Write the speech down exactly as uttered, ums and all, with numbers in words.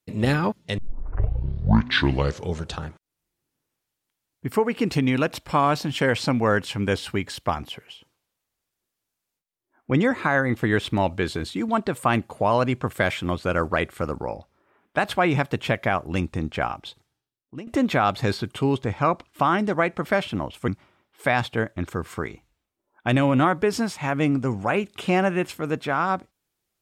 now and enrich your life over time. Before we continue, let's pause and share some words from this week's sponsors. When you're hiring for your small business, you want to find quality professionals that are right for the role. That's why you have to check out LinkedIn Jobs. LinkedIn Jobs has the tools to help find the right professionals for faster and for free. I know in our business, having the right candidates for the job